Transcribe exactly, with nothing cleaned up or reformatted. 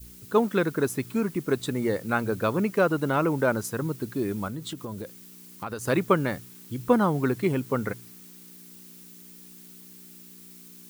அக்கவுண்ட்ல இருக்கிற செக்யூரிட்டி பிரச்சனைய நாங்க கவனிக்காததுனால உண்டான சிரமத்துக்கு மன்னிச்சுக்கோங்க. அதை சரி பண்ண இப்ப நான் உங்களுக்கு ஹெல்ப் பண்றேன்.